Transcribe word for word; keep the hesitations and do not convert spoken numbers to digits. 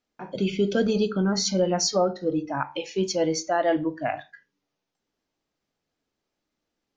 Rifiutò di riconoscere la sua autorità e fece arrestare Albuquerque.